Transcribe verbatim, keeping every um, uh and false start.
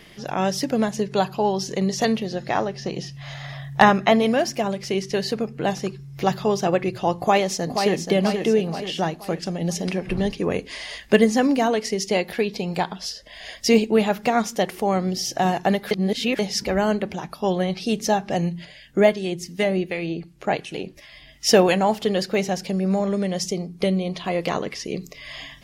are supermassive black holes in the centers of galaxies. Um, and in most galaxies, those supermassive black holes are what we call quiescent. quiescent so they're not quiescent, doing much, like, for example, in the center of the Milky Way. But in some galaxies, they are accreting gas. So we have gas that forms uh, an accretion disk around the black hole, and it heats up and radiates very, very brightly. So, and often those quasars can be more luminous than, than the entire galaxy.